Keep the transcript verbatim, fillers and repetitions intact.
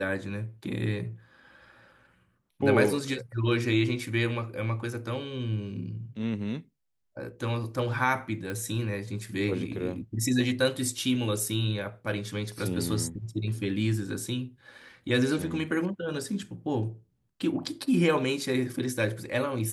verdade, né? Porque ainda mais Pô, nos dias de hoje aí a gente vê uma, é uma coisa tão, uhum, é, tão, tão rápida assim, né? A gente vê pode crer. e precisa de tanto estímulo assim, aparentemente para as pessoas se Sim, sentirem felizes assim. E às vezes eu fico me sim. perguntando assim, tipo, pô, que, o que que realmente é felicidade? Ela é um